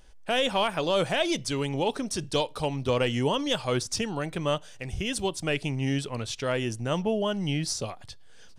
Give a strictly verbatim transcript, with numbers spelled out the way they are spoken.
Hey, hi, hello, how you doing? Welcome to dot com dot A U. I'm your host, Tim Renkema, and here's what's making news on Australia's number one news site.